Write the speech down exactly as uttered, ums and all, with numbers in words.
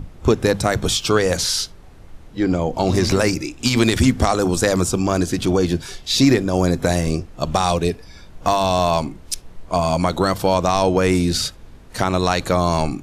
put that type of stress, you know, on his lady. Even if he probably was having some money situations, she didn't know anything about it. Um, uh, my grandfather always kind of like um,